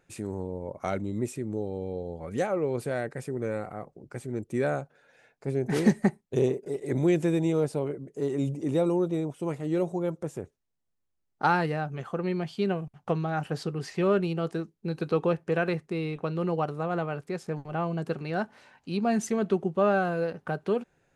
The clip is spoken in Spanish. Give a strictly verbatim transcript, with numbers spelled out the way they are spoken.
mismísimo- al mismísimo diablo, o sea, casi una, a- casi una entidad, casi una entidad. Eh, eh, es muy entretenido eso. eh, El, el Diablo uno tiene su magia. Yo lo jugué en P C. Ah, ya, mejor me imagino, con más resolución y no te, no te tocó esperar este, cuando uno guardaba la partida se demoraba una eternidad y más encima te ocupaba catorce